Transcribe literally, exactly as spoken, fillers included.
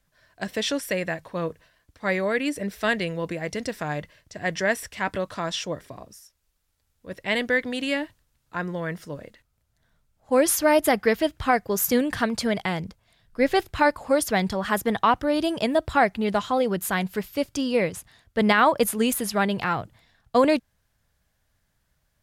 Officials say that, quote, priorities and funding will be identified to address capital cost shortfalls. With Annenberg Media, I'm Lauren Floyd. Horse rides at Griffith Park will soon come to an end. Griffith Park Horse Rental has been operating in the park near the Hollywood sign for fifty years, but now its lease is running out. Owner